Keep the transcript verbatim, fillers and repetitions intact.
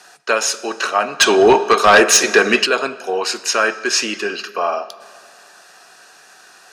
dass Otranto bereits in der mittleren Bronzezeit besiedelt war.